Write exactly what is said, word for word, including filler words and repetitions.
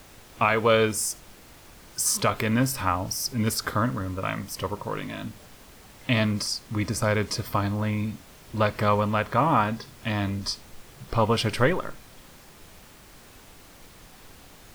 I was stuck in this house, in this current room that I'm still recording in. And we decided to finally let go and let God and publish a trailer.